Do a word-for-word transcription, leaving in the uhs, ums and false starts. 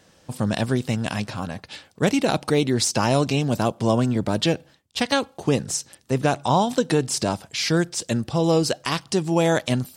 from everything iconic. Ready to upgrade your style game without blowing your budget? Check out Quince. They've got all the good stuff, shirts and polos, activewear, and